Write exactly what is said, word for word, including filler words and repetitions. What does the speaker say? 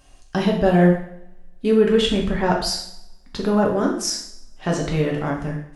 I had better... You would wish me, perhaps, to go at once? Hesitated Arthur.